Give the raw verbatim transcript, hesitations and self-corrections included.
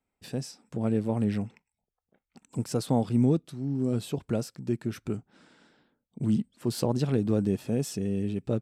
fesses pour aller voir les gens. Donc que ça soit en remote ou euh, sur place dès que je peux. Oui, il faut sortir les doigts des fesses et j'ai pas